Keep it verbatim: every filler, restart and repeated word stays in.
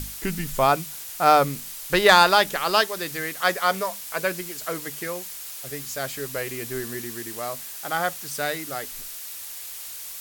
Could be fun. Um, but yeah, I like it. I like what they're doing. I, I'm not, I don't think it's overkill. I think Sasha and Bayley are doing really, really well. And I have to say, like,